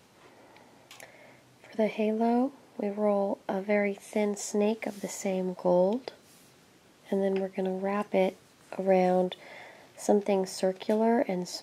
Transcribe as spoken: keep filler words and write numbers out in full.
For the halo, we roll a very thin snake of the same gold, and then we're going to wrap it around something circular and